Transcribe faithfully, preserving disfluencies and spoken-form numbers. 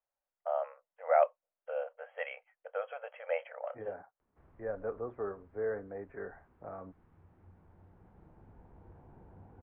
um, throughout the, the city. But those are the two major ones. Yeah, yeah, th- those were very major. Um,